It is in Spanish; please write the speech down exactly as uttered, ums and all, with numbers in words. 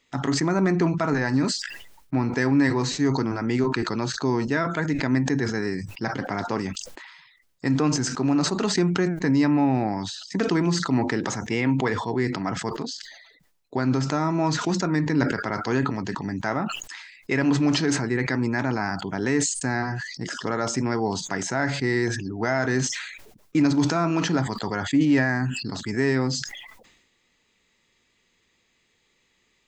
aproximadamente un par de años, monté un negocio con un amigo que conozco ya prácticamente desde la preparatoria. Entonces, como nosotros siempre teníamos, siempre tuvimos como que el pasatiempo, el hobby de tomar fotos, cuando estábamos justamente en la preparatoria, como te comentaba, éramos mucho de salir a caminar a la naturaleza, explorar así nuevos paisajes, lugares, y nos gustaba mucho la fotografía, los videos.